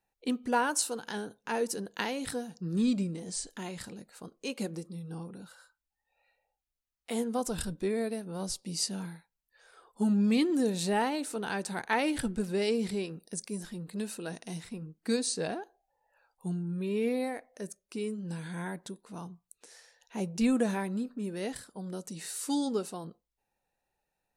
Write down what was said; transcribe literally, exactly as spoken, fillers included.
In plaats van aan, uit een eigen neediness eigenlijk, van ik heb dit nu nodig. En wat er gebeurde was bizar. Hoe minder zij vanuit haar eigen beweging het kind ging knuffelen en ging kussen, hoe meer het kind naar haar toe kwam. Hij duwde haar niet meer weg, omdat hij voelde van,